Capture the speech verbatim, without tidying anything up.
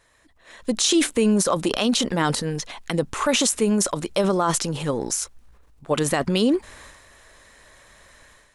the chief things of the ancient mountains and the precious things of the everlasting hills. What does that mean?